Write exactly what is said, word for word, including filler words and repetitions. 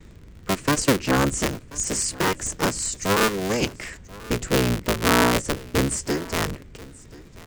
Professor Johnson suspects a strong link between the rise of instant and